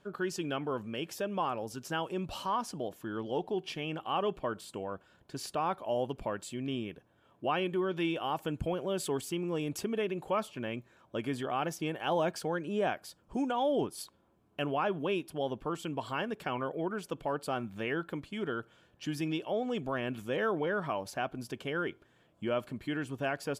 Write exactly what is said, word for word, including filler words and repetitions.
increasing number of makes and models, it's now impossible for your local chain auto parts store to stock all the parts you need. Why endure the often pointless or seemingly intimidating questioning, like is your Odyssey an L X or an E X? Who knows? And why wait while the person behind the counter orders the parts on their computer, choosing the only brand their warehouse happens to carry? You have computers with access